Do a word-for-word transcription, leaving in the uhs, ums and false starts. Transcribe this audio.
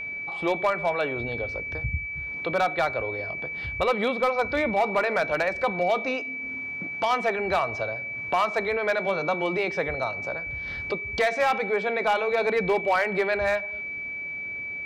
आप slow point formula use नहीं कर सकते, तो फिर आप क्या करोगे यहाँ पे? मतलब यूज कर सकते हो, ये बहुत बड़े मेथड है, इसका बहुत ही पांच सेकंड का आंसर है, पांच सेकंड में मैंने बहुत ज्यादा बोल दिया, एक सेकंड का आंसर है। तो कैसे आप इक्वेशन निकालोगे? अगर ये दो पॉइंट गिवन है,